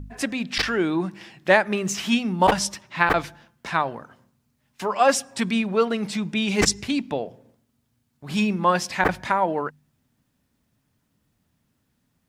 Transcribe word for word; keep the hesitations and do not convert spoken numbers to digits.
to be true, that means he must have power. For us to be willing to be his people, he must have power.